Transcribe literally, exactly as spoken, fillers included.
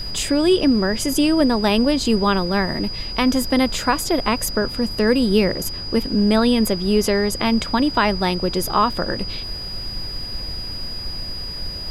truly immerses you in the language you want to learn, and has been a trusted expert for thirty years with millions of users and twenty-five languages offered.